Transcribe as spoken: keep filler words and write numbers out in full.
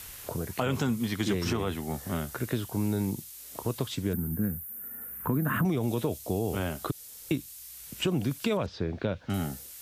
아, 연탄 이제 그저 예, 부셔가지고. 예. 그렇게 해서 굽는 호떡집이었는데 거기는 아무 연고도 없고 네. 그 좀 늦게 왔어요. 그러니까 음.